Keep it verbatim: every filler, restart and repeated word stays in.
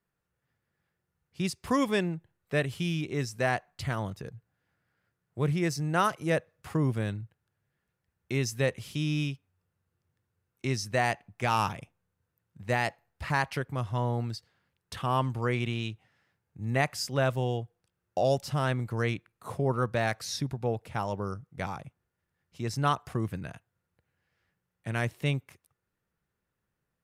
He's proven that he is that talented. What he has not yet proven is that he is that guy, that Patrick Mahomes, Tom Brady, next level, all-time great quarterback, Super Bowl caliber guy. He has not proven that. And I think